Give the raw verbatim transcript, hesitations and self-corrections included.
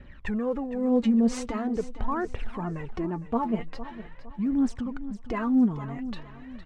To know the world, you must stand apart from it and above it. You must look down on it.